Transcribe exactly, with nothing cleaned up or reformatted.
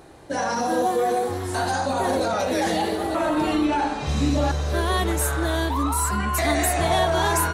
Honest love and sometimes never